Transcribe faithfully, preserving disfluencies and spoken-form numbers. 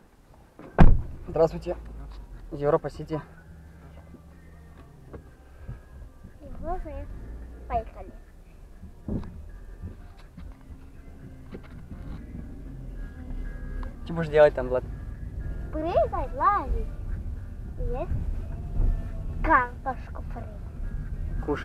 Здравствуйте. Европа-Сити. Поехали. Что будешь делать там, Влад? Прыгать, лазить. Есть картошку фри. Кушай.